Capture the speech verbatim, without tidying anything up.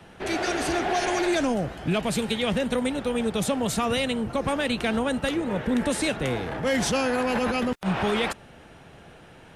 Quiñones en el cuadro boliviano. La pasión que llevas dentro, minuto a minuto. Somos A D N en Copa América noventa y uno punto siete. Beizaga va tocando.